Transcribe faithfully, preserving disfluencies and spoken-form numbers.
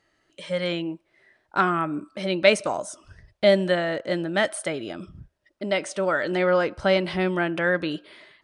hitting um, hitting baseballs in the in the Met Stadium next door, and they were like playing home run derby.